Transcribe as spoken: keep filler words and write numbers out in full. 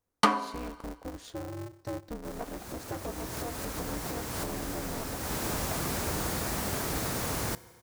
Si el concursante tuvo la respuesta correcta, se comienza con la ronda.